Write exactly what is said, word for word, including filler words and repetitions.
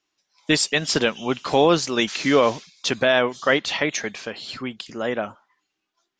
This incident would cause Li Kuo to bear great hatred for Huige later.